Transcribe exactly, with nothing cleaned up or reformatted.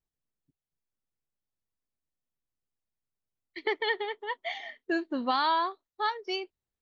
तो वाह, हम जीत